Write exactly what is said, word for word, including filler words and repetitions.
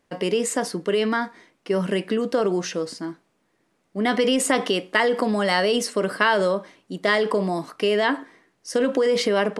la pereza suprema que os recluta orgullosa. Una pereza que, tal como la habéis forjado y tal como os queda, solo puede llevar